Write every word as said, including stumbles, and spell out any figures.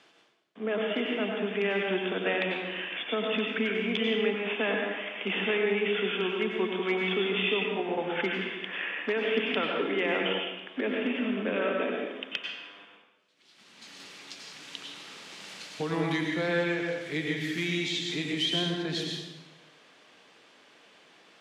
Merci, Sainte Vierge de Tolède. Je t'en supplie, guide les médecins qui se réunissent aujourd'hui pour trouver une solution pour mon fils. Merci, Sainte Vierge. Merci, Sainte Bernadette. Au nom du Père et du Fils et du Saint-Esprit.